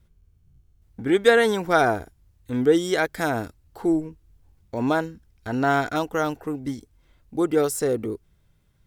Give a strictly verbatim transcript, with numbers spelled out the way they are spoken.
Bere biara nyi hɔ a mbra yi aka a kuw, ɔman anaa ankorankor bi bodua ɔsɛɛ do.